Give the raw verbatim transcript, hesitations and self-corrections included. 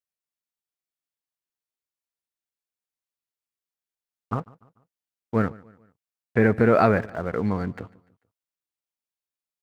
Ah, bueno, pero, pero, a ver, a ver, un momento.